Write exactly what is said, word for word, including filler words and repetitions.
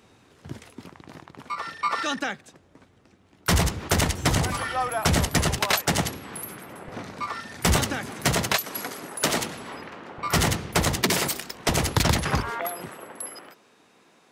Contact! Friendly loadout on the way. Contact! Down.